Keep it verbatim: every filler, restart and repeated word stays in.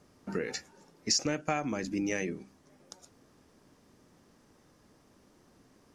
A sniper might be near you.